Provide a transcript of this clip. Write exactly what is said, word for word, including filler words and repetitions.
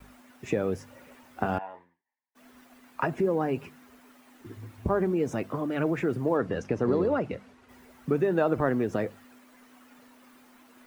shows. Um, I feel like part of me is like, oh man, I wish there was more of this because I really mm. like it. But then the other part of me is like,